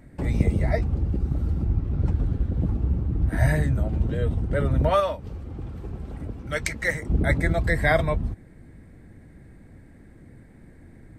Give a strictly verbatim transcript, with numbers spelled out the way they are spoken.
Ay, ay, ay. Ay, no, hombre. Pero ni modo. No hay que, que, hay que no quejarnos.